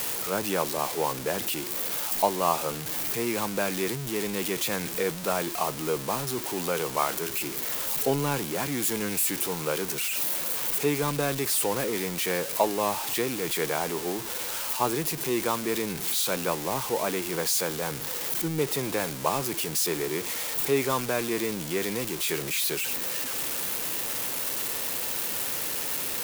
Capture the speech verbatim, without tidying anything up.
radıyallahu anh der ki, Allah'ın peygamberlerin yerine geçen Ebdal adlı bazı kulları vardır ki, onlar yeryüzünün sütunlarıdır. Peygamberlik sona erince Allah Celle Celaluhu, Hazreti Peygamber'in sallallahu aleyhi ve sellem ümmetinden bazı kimseleri peygamberlerin yerine geçirmiştir.